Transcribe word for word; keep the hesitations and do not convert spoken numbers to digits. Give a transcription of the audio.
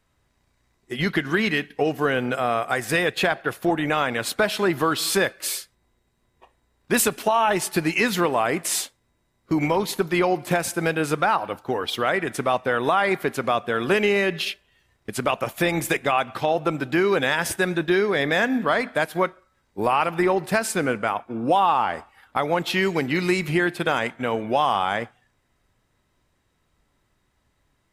You could read it over in uh, Isaiah chapter forty-nine, especially verse six. This applies to the Israelites, who most of the Old Testament is about, of course, right? It's about their life. It's about their lineage. It's about the things that God called them to do and asked them to do. Amen, right? That's what a lot of the Old Testament is about. Why? I want you, when you leave here tonight, know why